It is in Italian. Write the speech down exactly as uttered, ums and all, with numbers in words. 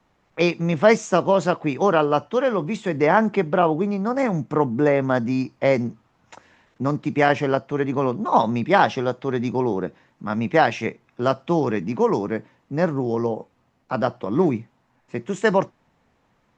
E mi fai sta cosa qui. Ora l'attore l'ho visto ed è anche bravo, quindi non è un problema di eh, non ti piace l'attore di colore. No, mi piace l'attore di colore, ma mi piace l'attore di colore nel ruolo adatto a lui. Se tu stai portando